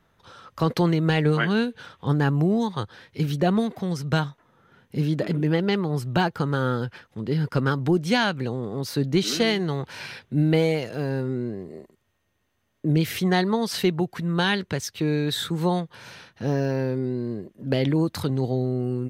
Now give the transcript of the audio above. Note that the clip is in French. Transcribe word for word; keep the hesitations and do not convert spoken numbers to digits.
Quand on est malheureux, ouais. en amour, évidemment qu'on se bat. Évidemment, mais même on se bat comme un, on dit, comme un beau diable, on, on se déchaîne, on, mais, euh, mais finalement on se fait beaucoup de mal parce que souvent euh, ben, l'autre nous,